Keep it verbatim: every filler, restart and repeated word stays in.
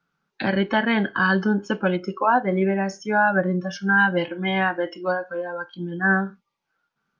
Herritarren ahalduntze politikoa, deliberazioa, berdintasuna, bermea, behetik gorako erabakimena...